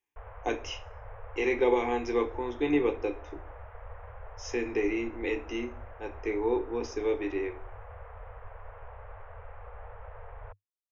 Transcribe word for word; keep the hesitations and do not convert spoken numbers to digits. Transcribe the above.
ati erega abahanzi bakunzwe ni batatu, Senderi, Meddy na Theo bose babireba.